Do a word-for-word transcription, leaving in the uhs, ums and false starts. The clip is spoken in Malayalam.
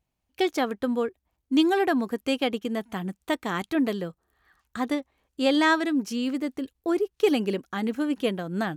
ക്കൽ ചവിട്ടുമ്പോൾ നിങ്ങളുടെ മുഖത്തേക്കടിക്കുന്ന തണുത്ത കാറ്റുണ്ടല്ലോ, അത് എല്ലാവരും ജീവിതത്തിൽ ഒരിക്കലെങ്കിലും അനുഭവിക്കേണ്ട ഒന്നാണ്.